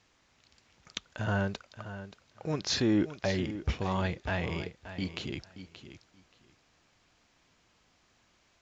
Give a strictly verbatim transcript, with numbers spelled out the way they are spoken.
and and I want to apply a E Q.